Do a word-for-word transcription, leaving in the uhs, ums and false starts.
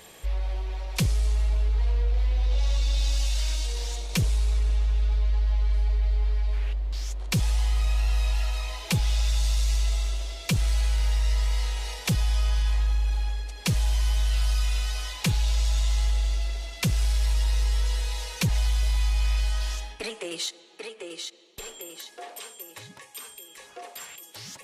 British, British, British, British.